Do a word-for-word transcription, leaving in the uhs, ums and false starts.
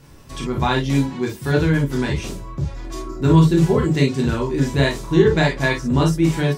to provide you with further information. The most important thing to know is that clear backpacks must be transported